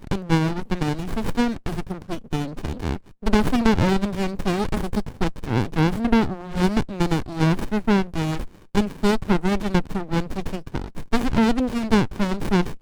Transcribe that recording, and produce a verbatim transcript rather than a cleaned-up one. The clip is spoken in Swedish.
and more with the learning system is a complete game changer. The best thing about Oregon Gym too is it's a quick through. It goes in about one minute less for five days and full coverage in up to one to two quotes. Visit oregon gym dot com slash